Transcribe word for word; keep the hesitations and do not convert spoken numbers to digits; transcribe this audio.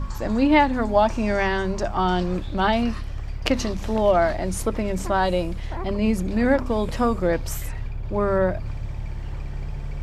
And we had her walking around on my kitchen floor and slipping and sliding, and these Miracle toe grips were